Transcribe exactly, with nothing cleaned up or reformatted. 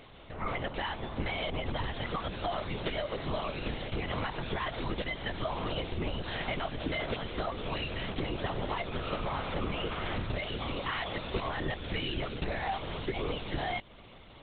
In the past is man, his eyes are on the floor, he's filled with glory. You know my surprise, who's visible, it's me. And all this mess was so sweet. Things I wipe belong to me. Baby, I just wanna be your girl. Treat me good.